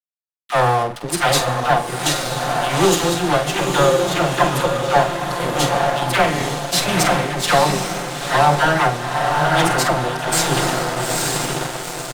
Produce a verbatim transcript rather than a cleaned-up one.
呃独裁文化，你如果说是完全的这种放纵的话，也不好，你在于心理上的一个交流，然后包含意识上的一个刺激。